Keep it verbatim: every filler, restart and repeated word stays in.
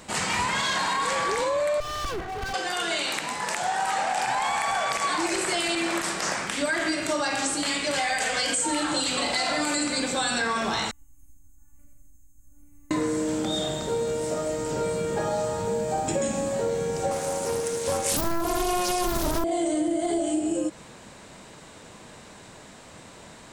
You're Beautiful by Christina Aguilera relates to the theme that everyone is beautiful in their own way.